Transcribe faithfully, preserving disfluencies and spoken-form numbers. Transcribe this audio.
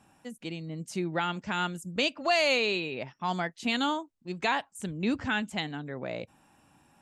Is getting into rom-coms. Make way, Hallmark Channel. We've got some new content underway.